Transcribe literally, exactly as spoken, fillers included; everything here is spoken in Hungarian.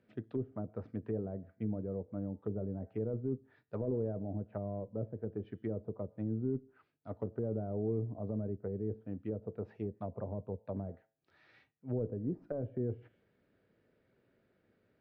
konfliktus, mert ezt mi tényleg, mi magyarok nagyon közelinek érezzük, de valójában, hogyha a befektetési piacokat nézzük, akkor például az amerikai részvénypiacot ez hét napra hatotta meg. Volt egy visszaesés,